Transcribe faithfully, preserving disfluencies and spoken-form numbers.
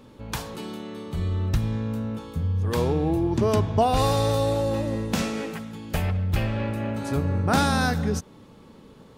Throw the ball to my